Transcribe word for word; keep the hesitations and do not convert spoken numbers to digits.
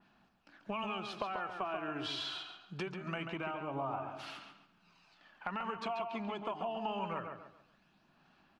One of those firefighters didn't make it out alive. I remember talking with the homeowner